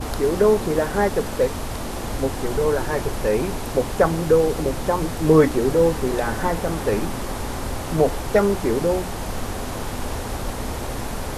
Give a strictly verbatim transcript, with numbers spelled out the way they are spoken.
Triệu đô thì là hai mươi tỷ, một triệu đô là hai mươi tỷ, một trăm đô, một trăm mười triệu đô thì là hai trăm tỷ, một trăm triệu đô